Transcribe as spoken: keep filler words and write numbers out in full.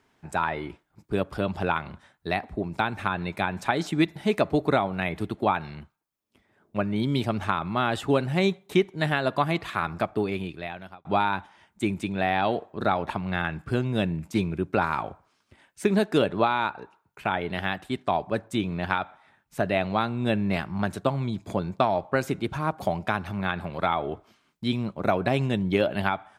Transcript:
ใจเพื่อเพิ่มพลังและภูมิต้านทานในการใช้ชีวิตให้กับพวกเราในทุกๆวันวันนี้มีคำถามมาชวนให้คิดนะฮะแล้วก็ให้ถามกับตัวเองอีกแล้วนะครับว่าจริงๆแล้วเราทำงานเพื่อเงินจริงหรือเปล่าซึ่งถ้าเกิดว่าใครนะฮะที่ตอบว่าจริงนะครับแสดงว่าเงินเนี่ยมันจะต้องมีผลต่อประสิทธิภาพของการทำงานของเรายิ่งเราได้เงินเยอะนะครับ